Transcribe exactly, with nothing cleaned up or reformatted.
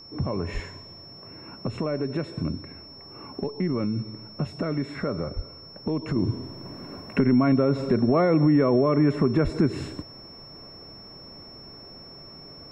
polish, a slight adjustment, or even a stylish feather or two to remind us that while we are warriors for justice,